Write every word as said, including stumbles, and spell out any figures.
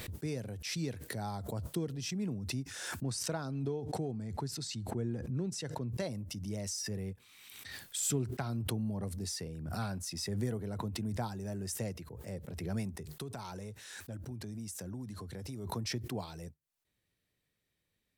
per circa quattordici minuti, mostrando come questo sequel non si accontenti di essere soltanto un more of the same. Anzi, se è vero che la continuità a livello estetico è praticamente totale, dal punto di vista ludico, creativo e concettuale